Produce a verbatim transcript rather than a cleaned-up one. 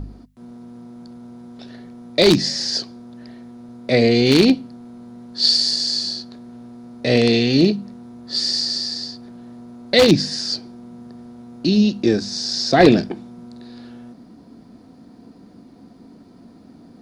Ace. A S A S Ace. E is silent.